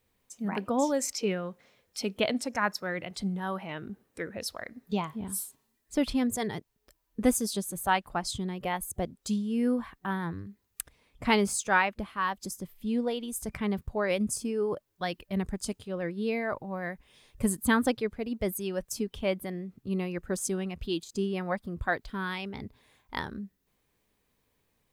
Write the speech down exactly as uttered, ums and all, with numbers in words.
You know, right. The goal is to to get into God's word and to know him through his word. Yes. Yeah. So Tamsen, uh, this is just a side question, I guess, but do you um kind of strive to have just a few ladies to kind of pour into, like, in a particular year? Or because it sounds like you're pretty busy with two kids and, you know, you're pursuing a P H D and working part-time and um